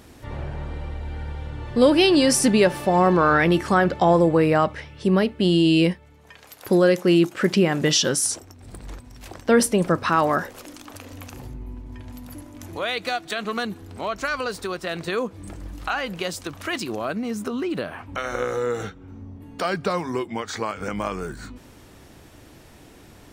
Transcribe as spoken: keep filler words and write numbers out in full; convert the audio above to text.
Logan used to be a farmer and he climbed all the way up. He might be politically pretty ambitious. Thirsting for power. Wake up, gentlemen. More travelers to attend to. I'd guess the pretty one is the leader. Uh, they don't look much like them others.